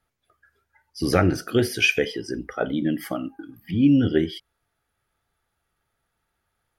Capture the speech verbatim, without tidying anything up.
Susannes größte Schwäche sind Pralinen von Wienrich.